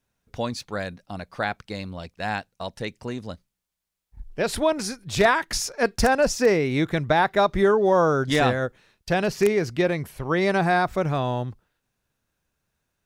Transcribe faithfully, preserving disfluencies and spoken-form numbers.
point spread on a crap game like that, I'll take Cleveland. This one's Jacks at Tennessee. You can back up your words yeah. there. Tennessee is getting three and a half at home.